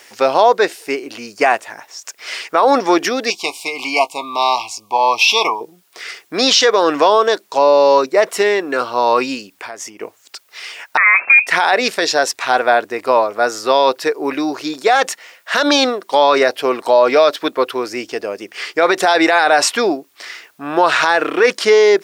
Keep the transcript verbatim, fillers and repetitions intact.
وهاب فعلیت هست و اون وجودی که فعلیت محض باشه رو میشه به عنوان غایت نهایی پذیرفت. تعریفش از پروردگار و ذات الوهیت همین غایت الغایات بود با توضیحی که دادیم، یا به تعبیر ارسطو محرک